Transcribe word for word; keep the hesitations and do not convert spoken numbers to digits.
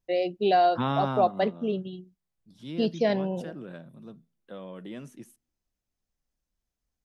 Gloves और proper हाँ, cleaning ये अभी किचन। बहुत चल रहा है, मतलब ऑडियंस इस